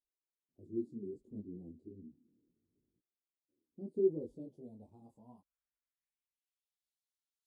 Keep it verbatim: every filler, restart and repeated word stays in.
as recently as twenty nineteen. That's over a century and a half on.